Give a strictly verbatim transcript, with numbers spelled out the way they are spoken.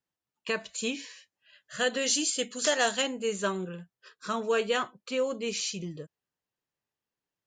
Captif, Radegis épousa la reine des Angles, renvoyant Théodechilde.